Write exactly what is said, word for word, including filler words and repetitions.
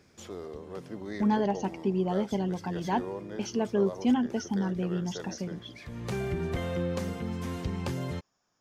Una de las actividades de la localidad es la producción artesanal de vinos caseros.